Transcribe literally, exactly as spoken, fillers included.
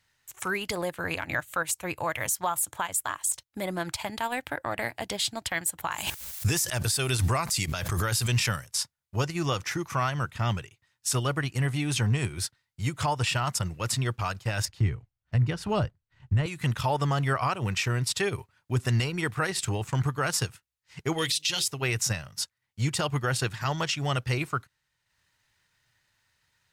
Free delivery on your first three orders while supplies last. Minimum ten dollars per order. Additional terms apply. This episode is brought to you by Progressive Insurance. Whether you love true crime or comedy, celebrity interviews or news, you call the shots on what's in your podcast queue. And guess what? Now you can call them on your auto insurance too with the Name Your Price tool from Progressive. It works just the way it sounds. You tell Progressive how much you want to pay for...